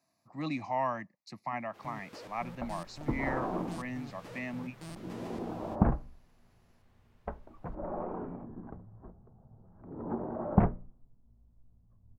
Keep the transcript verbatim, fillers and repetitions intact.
really hard to find our clients. A lot of them are spare, our friends, our family.